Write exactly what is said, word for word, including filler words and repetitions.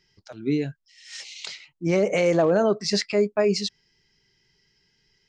tal vía. Y eh, eh, la buena noticia es que hay países